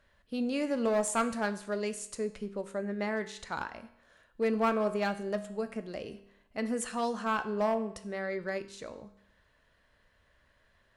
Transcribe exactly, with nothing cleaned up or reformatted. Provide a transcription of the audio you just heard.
He knew the law sometimes released two people from the marriage tie, when one or the other lived wickedly, and his whole heart longed to marry Rachel.